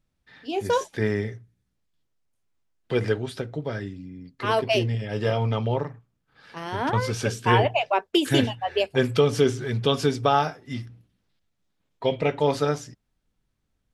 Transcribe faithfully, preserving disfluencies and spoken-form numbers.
¿Y eso? Este, pues le gusta Cuba y creo Ah, que ok. tiene allá un amor. Ah, Entonces, qué padre, este, guapísimas las viejas. entonces, entonces va y compra cosas